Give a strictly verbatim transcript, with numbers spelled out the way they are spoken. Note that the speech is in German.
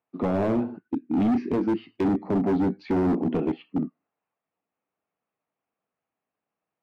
Gall ließ er sich in Komposition unterrichten.